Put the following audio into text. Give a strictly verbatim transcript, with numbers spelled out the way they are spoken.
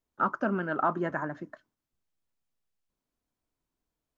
اكتر من الابيض على فكرة.